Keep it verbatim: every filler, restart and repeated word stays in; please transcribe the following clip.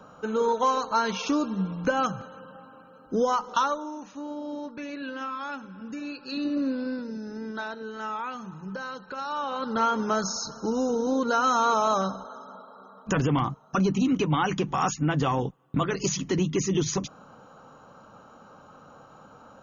بلغ أشده وأوفوا بالعهد إن العهد كان مسؤولا। तर्जमा, और यतीम के माल के पास न जाओ मगर इसी तरीके से जो सब